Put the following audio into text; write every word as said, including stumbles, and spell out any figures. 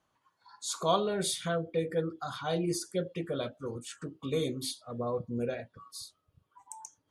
Scholars have taken a highly skeptical approach to claims about miracles.